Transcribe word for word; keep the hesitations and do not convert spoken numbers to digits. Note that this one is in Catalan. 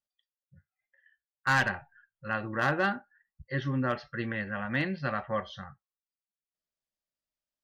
Ara, la durada és un dels primers elements de la força.